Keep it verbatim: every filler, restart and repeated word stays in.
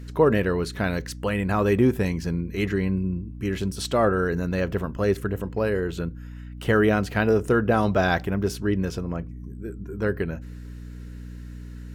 coordinator was kind of explaining how they do things, and Adrian Peterson's a starter, and then they have different plays for different players, and Kerryon's kind of the third down back, and I'm just reading this and I'm like, they're gonna